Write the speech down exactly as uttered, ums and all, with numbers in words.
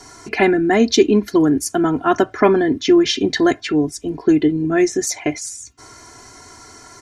He became a major influence among other prominent Jewish intellectuals, including Moses Hess.